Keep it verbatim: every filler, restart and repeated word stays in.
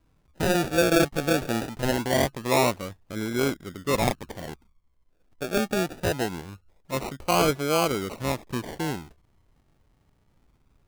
Turns into a position upon a block of lava, and it is with a good appetite. But one thing troubled me. I was surprised a lot of it was not consumed.